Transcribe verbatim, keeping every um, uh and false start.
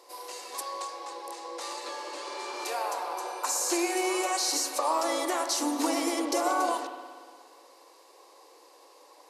I see the ashes falling out your window.